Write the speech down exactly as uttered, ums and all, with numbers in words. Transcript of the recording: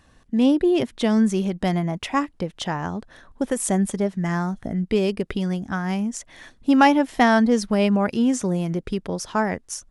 Maybe if Jonesy had been an attractive child, with a sensitive mouth and big, appealing eyes, he might have found his way more easily into people's hearts.